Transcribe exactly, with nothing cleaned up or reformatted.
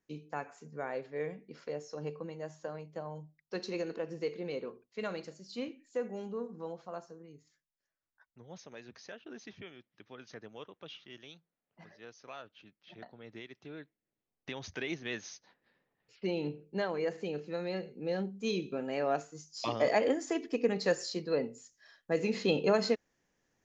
de Taxi Driver e foi a sua recomendação, então tô te ligando para dizer primeiro, finalmente assisti, segundo, vamos falar sobre isso. Nossa, mas o que você achou desse filme? Depois você demorou pra assistir ele, hein? Fazia, sei lá, eu te, te recomendei ele tem, tem uns três meses. Sim, não, e assim, o filme é meio, meio antigo, né? Eu assisti, Aham. eu não sei por que que eu não tinha assistido antes, mas enfim, eu achei